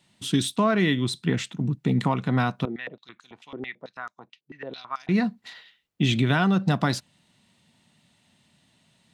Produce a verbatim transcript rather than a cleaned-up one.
su istorija jūs prieš turbūt penkiolika metų amerikoj kalifornijoj patekot į didelę avariją išgyvenot nepaisant